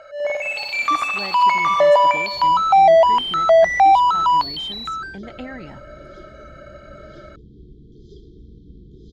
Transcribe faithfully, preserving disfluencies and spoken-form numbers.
This led to the investigation and improvement of fish populations in the area.